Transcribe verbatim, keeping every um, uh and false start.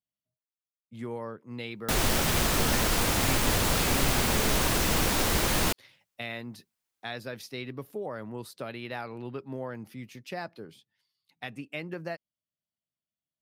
your neighbor. And as I've stated before, and we'll study it out a little bit more in future chapters, at the end of that